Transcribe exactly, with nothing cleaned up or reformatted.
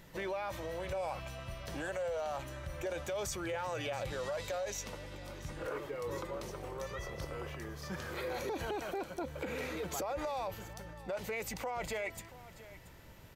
Be laughing when we knock. You're gonna uh, get a dose of reality out here, right, guys? Big dose. Once and we'll run with some snowshoes. Signing off. Nothing fancy project.